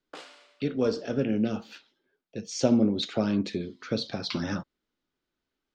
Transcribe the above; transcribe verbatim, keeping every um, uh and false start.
It was evident enough that someone was trying to trespass my house.